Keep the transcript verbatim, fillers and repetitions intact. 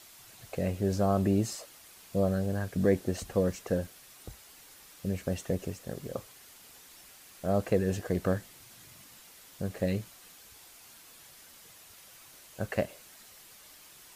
Okay, here's zombies. Hold on, I'm gonna have to break this torch to finish my staircase. There we go. Okay, there's a creeper. Okay. Okay.